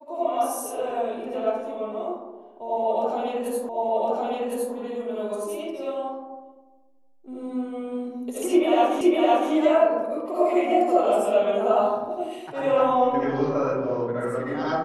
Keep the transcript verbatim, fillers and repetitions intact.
poco más eh, interactivo, ¿no? O, o también, des- o, o también descubrir un nuevo sitio. Mm, es que mira, aquí, mira, aquí ya cogería todas, la verdad. Pero... Que me gusta de todo, pero al final